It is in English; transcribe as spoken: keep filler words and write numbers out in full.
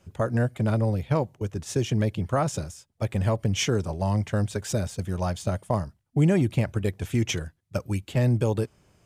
Partner can not only help with the decision-making process, but can help ensure the long-term success of your livestock farm. We know you can't predict the future, but we can build it